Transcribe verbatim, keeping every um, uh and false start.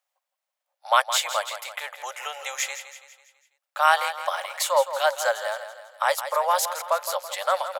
मातशी माझी तिकेट बदलून दिवशीत? काल एक बारीकसो अपघात जाल्ल्यान आयज प्रवास करपाक जमचें ना म्हाका.